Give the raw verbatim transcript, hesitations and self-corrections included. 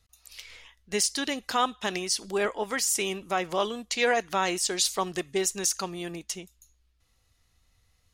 The student companies were overseen by volunteer advisors from the business community.